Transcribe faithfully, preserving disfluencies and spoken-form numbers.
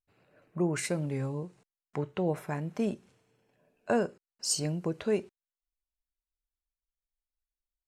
入圣流，不堕凡地；二行不退。